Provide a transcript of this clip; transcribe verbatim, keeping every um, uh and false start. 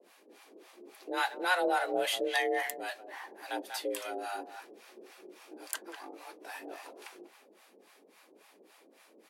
Not not a lot of motion there, but enough to, uh... oh, come on, what the hell?